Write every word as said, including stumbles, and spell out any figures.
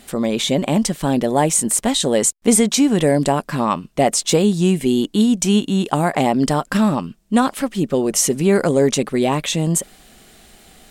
information and to find a licensed specialist, visit Juvederm dot com. That's J U V E D E R M dot com. Not for people with severe allergic reactions,